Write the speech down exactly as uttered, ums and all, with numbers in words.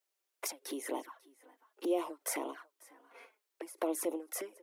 Třetí zleva. Jeho cela. Vyspal se v noci